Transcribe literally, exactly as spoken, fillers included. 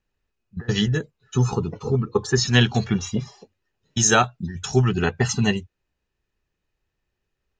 David souffre de troubles obsessionnels compulsifs, Lisa du trouble de la personnalité.